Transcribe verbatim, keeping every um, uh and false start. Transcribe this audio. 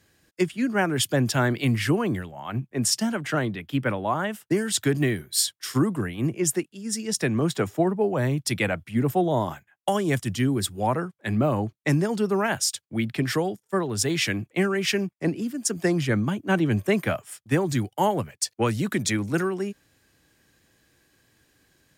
If you'd rather spend time enjoying your lawn instead of trying to keep it alive, there's good news. TruGreen is the easiest and most affordable way to get a beautiful lawn. All you have to do is water and mow, and they'll do the rest. Weed control, fertilization, aeration, and even some things you might not even think of. They'll do all of it, while you can do literally